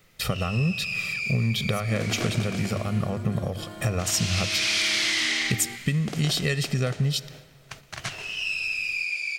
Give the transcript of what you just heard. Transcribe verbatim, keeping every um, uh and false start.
verlangt und daher entsprechend dann diese Anordnung auch erlassen hat. Jetzt bin ich ehrlich gesagt nicht